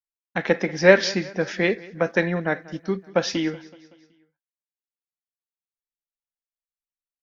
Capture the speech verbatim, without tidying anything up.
Aquest exèrcit de fet va tenir una actitud passiva.